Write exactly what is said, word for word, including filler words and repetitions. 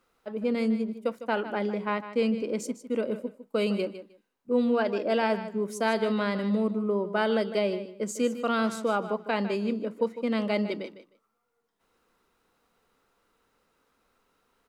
Abi hina jiɗi coftal ɓalli ha tenki e sippiro e fukki koyngel ɗum waɗi El Hadji Diouf Sadio Mané Modou Lo Balla Gaye e Sil François Bocandé yimɓe fof hina gandi ɓe